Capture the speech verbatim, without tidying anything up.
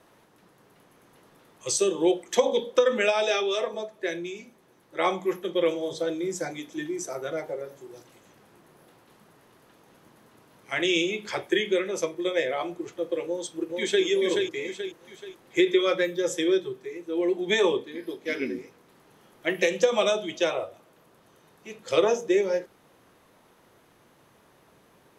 असं रोखठोक उत्तर मिळाल्यावर मग त्यांनी रामकृष्ण परमहंसांनी सांगितलेली साधना करायला सुरुवात केली. आणि खात्री करणं संपलं नाही. रामकृष्ण परमहंस मृत्यूशय्येवर होते, हे तेव्हा त्यांच्या सेवेत होते, जवळ उभे होते डोक्याकडे, आणि त्यांच्या मनात विचार आला की खरंच देव आहे.